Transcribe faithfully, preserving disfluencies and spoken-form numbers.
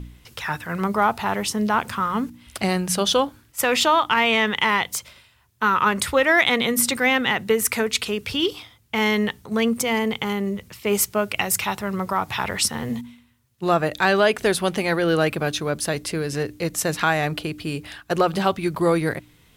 Catherine McGraw Patterson dot com. And social? Social, I am at uh, on Twitter and Instagram at BizCoachKP, and LinkedIn and Facebook as Catherine McGraw Patterson. Love it. I like, there's one thing I really like about your website too, is it, it says, hi, I'm K P. I'd love to help you grow your